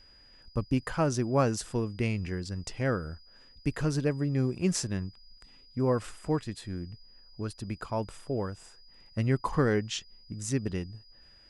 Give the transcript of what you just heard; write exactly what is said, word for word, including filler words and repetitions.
But because it was full of dangers and terror, because at every new incident your fortitude was to be called forth, and your courage exhibited,